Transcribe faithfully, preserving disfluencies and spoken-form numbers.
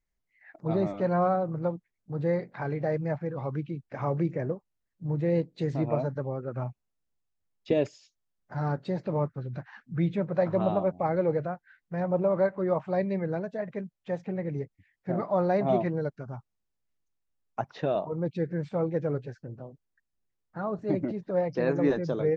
हाँ मुझे इसके हाँ अलावा मतलब मुझे खाली टाइम में या फिर हॉबी की हॉबी कह लो, मुझे चेस हाँ भी हाँ। पसंद है बहुत ज्यादा। चेस। हाँ चेस तो बहुत पसंद था। बीच में पता है, एकदम मतलब मैं हाँ पागल हो गया था। मैं मतलब अगर कोई ऑफलाइन नहीं मिला ना चैट खेल चेस खेलने के लिए, फिर हाँ मैं ऑनलाइन ही हाँ। खेलने लगता था। अच्छा। फोन में चेस इंस्टॉल किया, चलो चेस खेलता हूँ। हाँ उससे एक चीज तो है कि चेस मतलब भी उससे अच्छा ब्रेन, लगता